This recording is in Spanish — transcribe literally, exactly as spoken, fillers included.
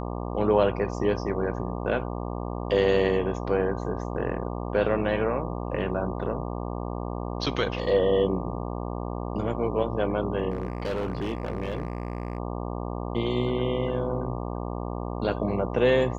un lugar que sí o sí voy a visitar. Eh, después, este, Perro Negro, el antro. Súper. El, no me acuerdo cómo se llama, el de Karol G también. Y la Comuna tres,